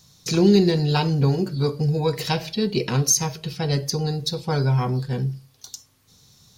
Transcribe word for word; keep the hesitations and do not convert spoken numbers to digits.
misslungenen Landung wirken hohe Kräfte, die ernsthafte Verletzungen zur Folge haben können.